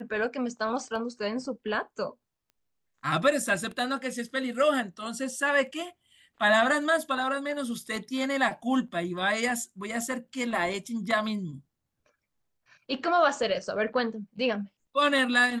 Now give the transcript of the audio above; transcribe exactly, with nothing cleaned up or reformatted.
pelo que me está mostrando usted en su plato. Ah, pero está aceptando que sí es pelirroja. Entonces, ¿sabe qué? Palabras más, palabras menos, usted tiene la culpa y vaya, voy a hacer que la echen ya mismo. ¿Y cómo va a ser eso? A ver, cuéntame, dígame. Ponerla en